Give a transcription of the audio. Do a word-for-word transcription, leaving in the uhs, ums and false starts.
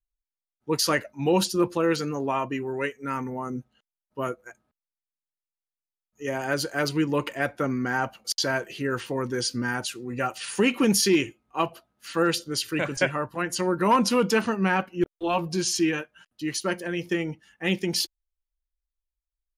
Looks like most of the players in the lobby were waiting on one, but yeah, as as we look at the map set here for this match, we got Frequency up first, this Frequency hardpoint. So we're going to a different map. You'd love to see it. Do you expect anything anything